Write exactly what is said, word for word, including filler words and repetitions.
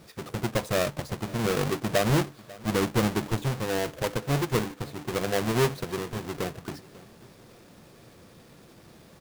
il s'est fait tromper par sa, par sa copine l'été dernier. Il a été en dépression pendant trois à quatre mois, parce qu'il était vraiment amoureux, ça faisait longtemps qu'il était en couple.